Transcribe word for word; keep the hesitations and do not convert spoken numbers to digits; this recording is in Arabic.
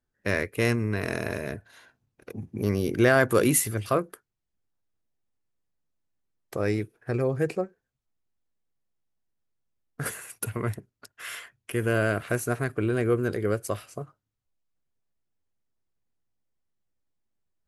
آه، كان آه، يعني لاعب رئيسي في الحرب. طيب هل هو هتلر؟ تمام. كده حاسس ان احنا كلنا جاوبنا الاجابات صح صح.